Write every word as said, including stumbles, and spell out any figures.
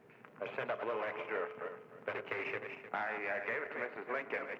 I sent up a little extra medication. I uh, gave it to Missus Lincoln.